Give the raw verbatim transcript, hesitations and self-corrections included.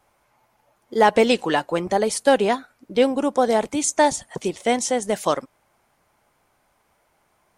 La película cuenta la historia de un grupo de artistas circenses deformes.